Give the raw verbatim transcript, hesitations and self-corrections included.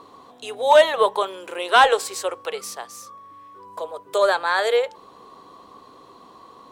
y vuelvo con regalos y sorpresas. Como toda madre,